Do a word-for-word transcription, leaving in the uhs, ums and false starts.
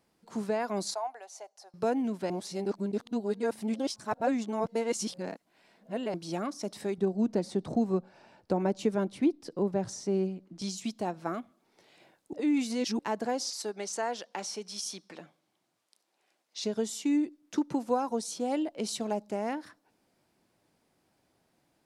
découvert ensemble cette bonne nouvelle. Elle aime bien, cette feuille de route, elle se trouve dans Matthieu vingt-huit, au verset dix-huit à vingt. Jésus adresse ce message à ses disciples. « J'ai reçu tout pouvoir au ciel et sur la terre.